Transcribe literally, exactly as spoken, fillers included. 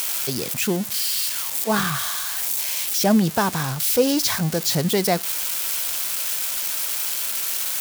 的演出。哇，小米爸爸非常的沉醉在